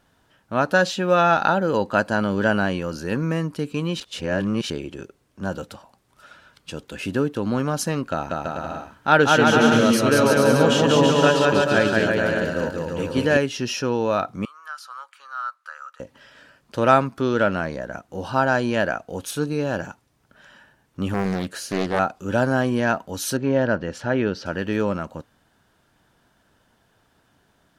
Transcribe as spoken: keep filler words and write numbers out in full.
私はあるお方の占いを全面的にシェアにしている、などと。ちょっとひどいと思いませんか。ある首相はそれを面白おかしく書いていたけど、歴代首相はみんなその気があったようで、トランプ占いやら、お祓いやら、お告げやら、日本の行く末が占いやお告げやらで左右されるようなこと、